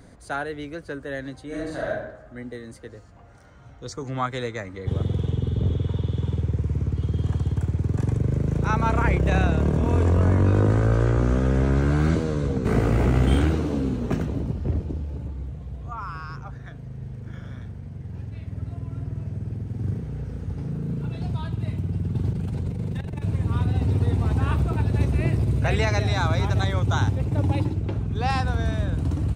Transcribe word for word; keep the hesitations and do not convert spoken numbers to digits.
सारे व्हीकल चलते रहने चाहिए मेंटेनेंस के लिए। तो इसको घुमा के लेके आएंगे एक बार। I'm a rider. कर लिया कर लिया भाई, इतना ही होता है। ले